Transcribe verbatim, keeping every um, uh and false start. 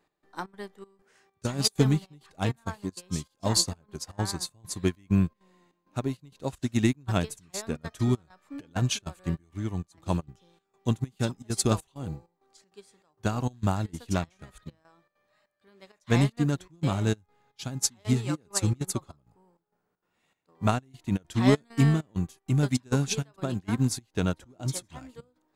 Da es für mich nicht einfach ist, mich außerhalb des Hauses fortzubewegen, habe ich nicht oft die Gelegenheit, mit der Natur, der Landschaft in Berührung zu kommen und mich an ihr zu erfreuen. Darum male ich Landschaften. Wenn ich die Natur male, scheint sie hierher zu mir zu kommen. Male ich die Natur immer und immer wieder, scheint mein Leben sich der Natur anzugleichen.